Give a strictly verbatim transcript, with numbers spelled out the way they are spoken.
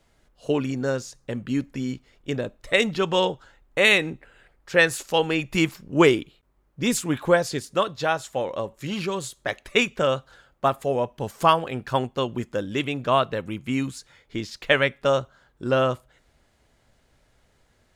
holiness and beauty in a tangible and transformative way. This request is not just for a visual spectator, but for a profound encounter with the living God that reveals His character, love,